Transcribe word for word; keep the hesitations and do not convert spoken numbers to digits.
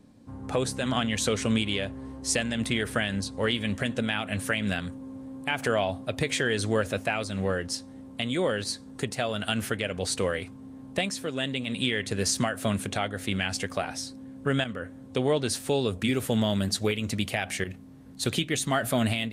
Post them on your social media, send them to your friends, or even print them out and frame them. After all, a picture is worth a thousand words, and yours could tell an unforgettable story. Thanks for lending an ear to this smartphone photography masterclass. Remember, the world is full of beautiful moments waiting to be captured, so keep your smartphone handy.